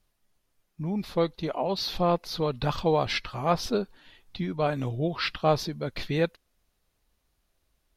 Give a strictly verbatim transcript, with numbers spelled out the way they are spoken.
Nun folgt die Ausfahrt zur Dachauer Straße, die über eine Hochstraße überquert